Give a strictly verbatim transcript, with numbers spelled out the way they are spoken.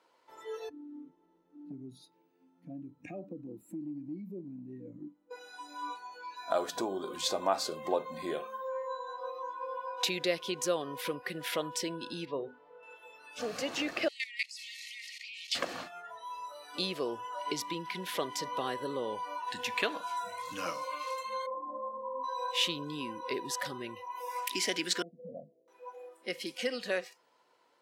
There was a kind of palpable feeling of evil in the air. I was told it was just a massive blood in here. Two decades on from confronting evil. So did you kill Evil is being confronted by the law. Did you kill her? No. She knew it was coming. He said he was going to kill her. If he killed her,